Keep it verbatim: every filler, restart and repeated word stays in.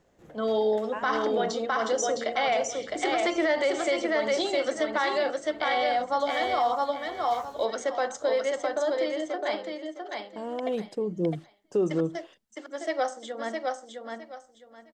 No, no Parque ah, Bondinho, Pão de Açúcar. É, açúcar. Se você quiser descer de bondinho, você paga, você paga é, um valor é, menor, valor menor. Ou você pode escolher você descer pode pela trilha também. Trilha também. Ai, tudo, tudo. Se você, se você gosta de uma, você gosta de uma, você gosta de uma